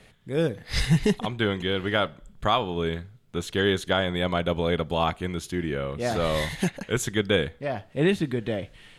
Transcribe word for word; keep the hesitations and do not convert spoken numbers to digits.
Good. I'm doing good. We got probably the scariest guy in the M I A A to block in the studio. Yeah. So it's a good day. Yeah, it is a good day.